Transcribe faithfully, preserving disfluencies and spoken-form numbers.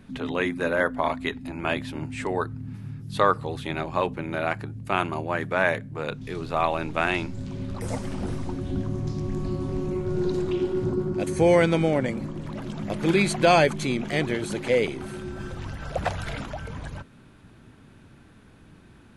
to leave that air pocket and make some short circles, you know, hoping that I could find my way back, but it was all in vain. At four in the morning, a police dive team enters the cave.